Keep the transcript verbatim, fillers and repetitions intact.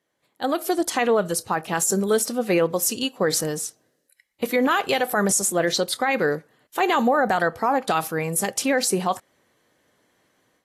And look for the title of this podcast in the list of available C E courses. If you're not yet a Pharmacist Letter subscriber, find out more about our product offerings at T R C Health.